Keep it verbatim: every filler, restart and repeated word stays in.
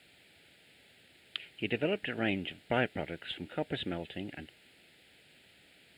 He developed a range of by-products from copper smelting and